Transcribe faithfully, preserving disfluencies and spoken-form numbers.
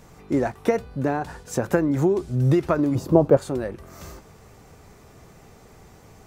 et la quête d'un certain niveau d'épanouissement personnel.